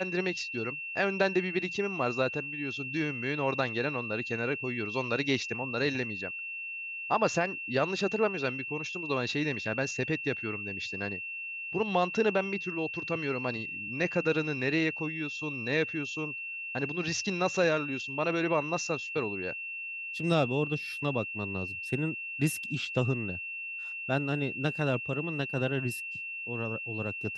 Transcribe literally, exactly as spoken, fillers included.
değerlendirmek istiyorum. E, önden de bir birikimim var zaten biliyorsun. Düğün müğün oradan gelen onları kenara koyuyoruz. Onları geçtim. Onları ellemeyeceğim. Ama sen yanlış hatırlamıyorsan bir konuştuğumuz zaman şey demiştin. Yani ben sepet yapıyorum demiştin hani. Bunun mantığını ben bir türlü oturtamıyorum. Hani ne kadarını nereye koyuyorsun, ne yapıyorsun? Hani bunun riskini nasıl ayarlıyorsun? Bana böyle bir anlatsan süper olur ya. Şimdi abi orada şuna bakman lazım. Senin risk iştahın ne? Ben hani ne kadar paramı ne kadar risk ora- olarak yatırıyorum.